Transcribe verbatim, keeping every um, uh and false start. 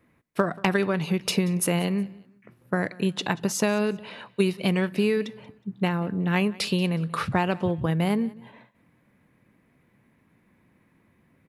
For everyone who tunes in for each episode, we've interviewed now nineteen incredible women